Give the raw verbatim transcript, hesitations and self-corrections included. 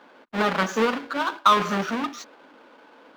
La recerca, els ajuts...